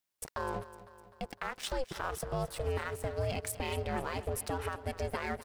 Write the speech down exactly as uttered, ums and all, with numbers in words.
So, it's actually possible to massively expand your life and still have the desired